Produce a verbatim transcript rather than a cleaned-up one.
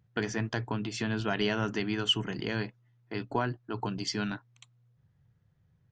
Presenta condiciones variadas debido a su relieve, el cual lo condiciona.